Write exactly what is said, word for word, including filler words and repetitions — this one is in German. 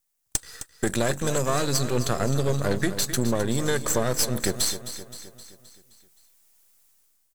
Begleitminerale sind unter anderem Albit, Turmaline, Quarz und Gips.